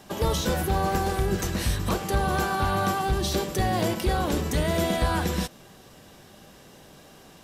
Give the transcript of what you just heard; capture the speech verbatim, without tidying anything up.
לא שוות אותו שותק יודע